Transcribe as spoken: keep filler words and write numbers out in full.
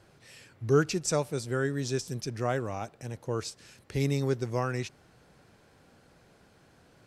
Birch itself is very resistant to dry rot, and of course painting with the varnish